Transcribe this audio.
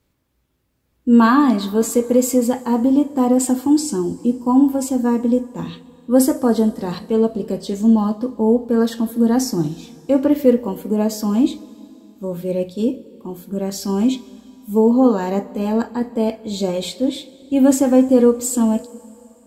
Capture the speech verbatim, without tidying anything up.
Mas você precisa habilitar essa função. E como você vai habilitar? Você pode entrar pelo aplicativo Moto ou pelas configurações. Eu prefiro configurações. Vou ver aqui, configurações. Vou rolar a tela até gestos e você vai ter a opção aqui